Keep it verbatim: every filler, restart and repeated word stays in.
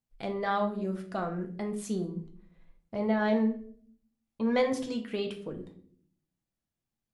and now you've come and seen, and I'm immensely grateful.